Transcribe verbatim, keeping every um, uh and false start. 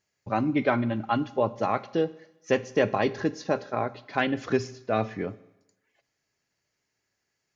vorangegangenen Antwort sagte, setzt der Beitrittsvertrag keine Frist dafür.